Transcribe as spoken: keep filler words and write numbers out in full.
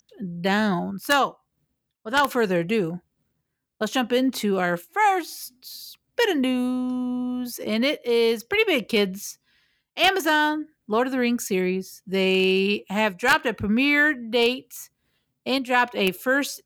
down. So, without further ado, let's jump into our first bit of news, and it is pretty big, kids. Amazon Lord of the Rings series. They have dropped a premiere date and dropped a first